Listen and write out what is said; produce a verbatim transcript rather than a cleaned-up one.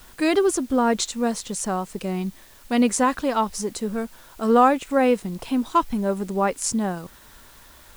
Gerda was obliged to rest herself again, when exactly opposite to her a large raven came hopping over the white snow.